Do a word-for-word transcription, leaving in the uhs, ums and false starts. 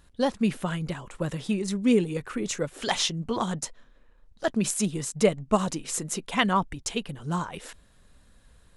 Let me find out whether he is really a creature of flesh and blood. Let me see his dead body, since he cannot be taken alive."